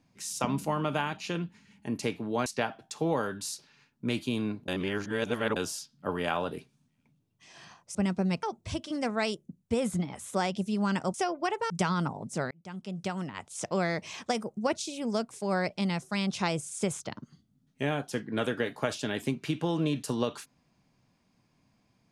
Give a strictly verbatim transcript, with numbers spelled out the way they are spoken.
some form of action and take one step towards making the a reality. So oh, picking the right business, like if you want to open. So what about McDonald's or Dunkin' Donuts, or like what should you look for in a franchise system? Yeah, it's another great question. I think people need to look